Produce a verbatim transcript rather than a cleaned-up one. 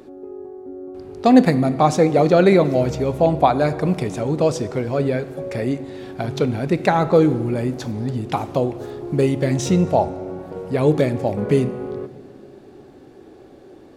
當啲平民百姓有咗呢個外召嘅方法咧，咁其實好多時佢哋可以喺屋企誒進行一啲家居護理，從而達到未病先防，有病防變。